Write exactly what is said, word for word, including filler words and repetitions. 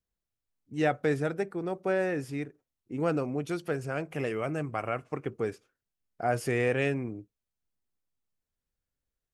Y a pesar de que uno puede decir, y bueno, muchos pensaban que la iban a embarrar porque pues hacer en,